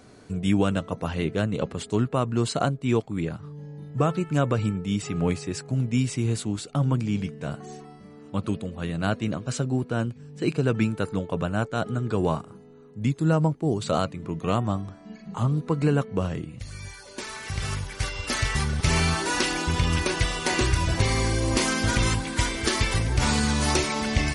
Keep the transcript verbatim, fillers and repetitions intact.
Diwa ng kapahayagan ni Apostol Pablo sa Antioquia. Bakit nga ba hindi si Moises kung di si Jesus ang magliligtas? Matutunghayan natin ang kasagutan sa ikalabing tatlong kabanata ng Gawa. Dito lamang po sa ating programang Ang Paglalakbay.